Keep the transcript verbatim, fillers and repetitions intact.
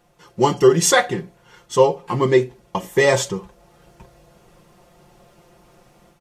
one thirty-second. So I'm going to make a faster